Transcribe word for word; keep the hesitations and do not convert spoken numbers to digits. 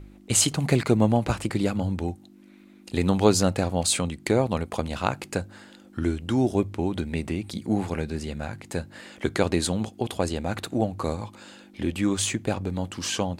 Et citons quelques moments particulièrement beaux. Les nombreuses interventions du chœur dans le premier acte, le doux repos de Médée qui ouvre le deuxième acte, le chœur des ombres au troisième acte, ou encore le duo superbement touchant